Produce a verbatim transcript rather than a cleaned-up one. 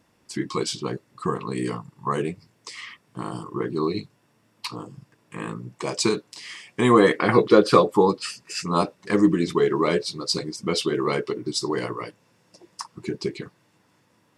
three places I'm currently um, writing uh, regularly. Uh, and that's it. Anyway, I hope that's helpful. It's, it's not everybody's way to write. So I'm not saying it's the best way to write, but it is the way I write. Okay, take care.